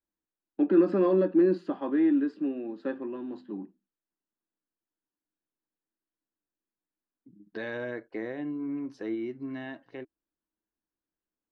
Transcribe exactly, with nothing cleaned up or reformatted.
ممكن مثلا اقول لك مين الصحابي اللي اسمه سيف الله المسلول. ده كان سيدنا خالد.